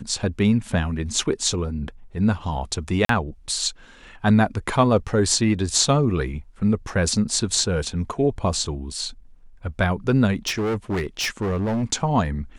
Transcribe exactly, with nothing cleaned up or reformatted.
had been found in Switzerland in the heart of the Alps, and that the colour proceeded solely from the presence of certain corpuscles, about the nature of which for a long time